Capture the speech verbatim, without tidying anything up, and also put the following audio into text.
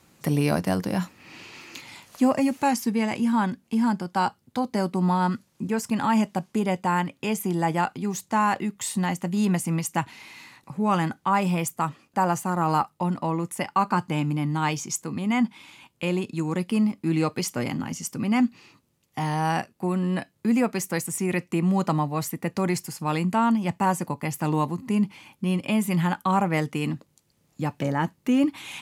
liioiteltuja? Joo, ei ole päässyt vielä ihan, ihan tota toteutumaan, joskin aihetta pidetään esillä ja just tämä yksi näistä viimeisimmistä huolenaiheista tällä saralla on ollut se akateeminen naisistuminen, eli juurikin yliopistojen naisistuminen. Ää, kun yliopistoista siirryttiin muutama vuosi sitten todistusvalintaan ja pääsykokeesta luovuttiin, niin ensinhän arveltiin ja pelättiin,